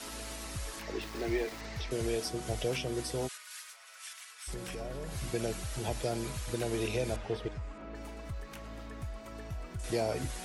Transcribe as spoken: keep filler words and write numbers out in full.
Aber ich bin dann wieder, ich bin dann wieder zurück nach Deutschland gezogen. Fünf Jahre. Bin dann, hab dann, bin dann wieder her nach Großbritannien. Ja,